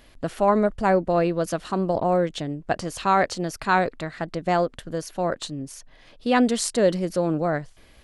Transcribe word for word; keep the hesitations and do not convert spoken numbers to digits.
The former ploughboy was of humble origin, but his heart and his character had developed with his fortunes. He understood his own worth.